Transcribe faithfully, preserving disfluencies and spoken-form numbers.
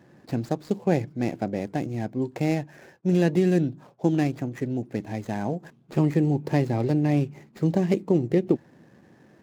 chăm sóc sức khỏe mẹ và bé tại nhà Blue Care. Mình là Dylan, hôm nay trong chuyên mục về thai giáo. Trong chuyên mục thai giáo lần này, chúng ta hãy cùng tiếp tục